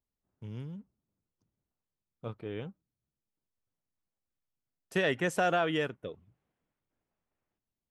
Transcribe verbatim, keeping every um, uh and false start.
Mm, ok. Sí, hay que estar abierto.